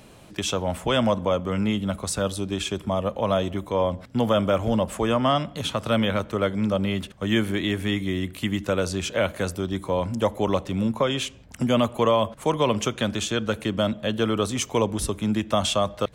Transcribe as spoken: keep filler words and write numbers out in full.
van folyamatban, ebből négynek a szerződését már aláírjuk a november hónap folyamán, és hát remélhetőleg mind a négy a jövő év végéig kivitelezés elkezdődik a gyakorlati munka is. Ugyanakkor a forgalomcsökkentés érdekében egyelőre az iskolabuszok indítását